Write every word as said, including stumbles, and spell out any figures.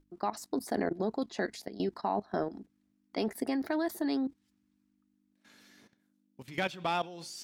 a gospel-centered local church that you call home. Thanks again for listening. Well, if you got your Bibles,